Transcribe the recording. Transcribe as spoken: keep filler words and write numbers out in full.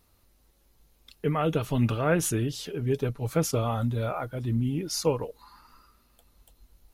Im Alter von dreißig wird er Professor an der Akademie Soro.